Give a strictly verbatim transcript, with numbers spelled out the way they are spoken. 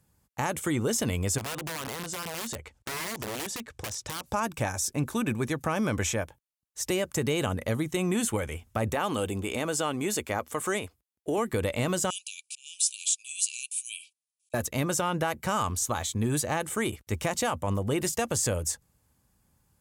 Ad-free listening is available on Amazon Music for all the music plus top podcasts included with your Prime membership. Stay up to date on everything newsworthy by downloading the Amazon Music app for free or go to amazon dot com slash news ad free. That's amazon dot com slash news ad free to catch up on the latest episodes.